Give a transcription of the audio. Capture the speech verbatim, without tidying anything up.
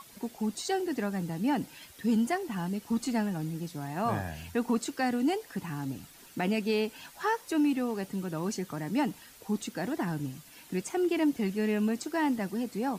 그리고 고추장도 들어간다면 된장 다음에 고추장을 넣는 게 좋아요. 네. 그리고 고춧가루는 그 다음에. 만약에 화학조미료 같은 거 넣으실 거라면 고춧가루 다음에. 그리고 참기름, 들기름을 추가한다고 해도요.